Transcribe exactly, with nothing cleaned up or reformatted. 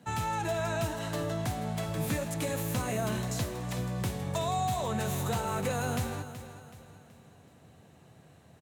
Wird gefeiert, ohne Frage.